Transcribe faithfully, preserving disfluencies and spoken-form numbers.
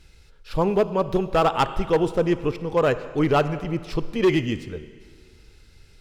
সংবাদ মাধ্যম তার আর্থিক অবস্থা নিয়ে প্রশ্ন করায় ওই রাজনীতিবিদ সত্যি রেগে গিয়েছিলেন।